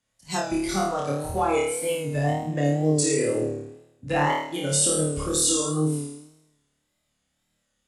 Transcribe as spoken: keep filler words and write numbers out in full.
have become like a quiet thing that men will do that, you know, sort of preserve